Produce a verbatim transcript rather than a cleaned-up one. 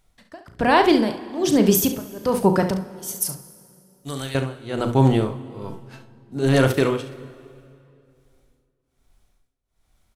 Как правильно и нужно вести подготовку к этому месяцу? Ну, наверное, я напомню, наверное, в первую очередь.